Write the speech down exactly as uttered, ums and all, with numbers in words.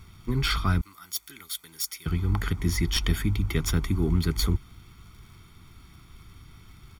In Schreiben ans Bildungsministerium kritisiert Steffi die derzeitige Umsetzung.